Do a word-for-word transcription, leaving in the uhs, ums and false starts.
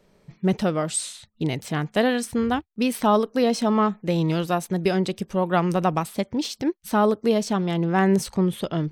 Metaverse yine trendler arasında. Bir sağlıklı yaşama değiniyoruz. Aslında bir önceki programda da bahsetmiştim. Sağlıklı yaşam yani wellness konusu ön